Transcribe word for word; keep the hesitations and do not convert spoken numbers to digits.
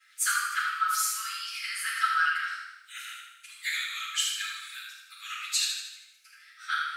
Co on tam ma w swoich zakamarkach? Mogę go robić w biały kwiat, albo robicie? Ha.